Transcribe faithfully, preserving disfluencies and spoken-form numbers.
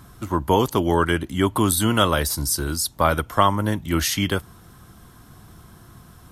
They were both awarded Yokozuna licenses by the prominent Yoshida.